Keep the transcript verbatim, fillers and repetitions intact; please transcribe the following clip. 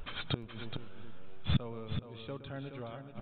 So uh, it's your turn to drop.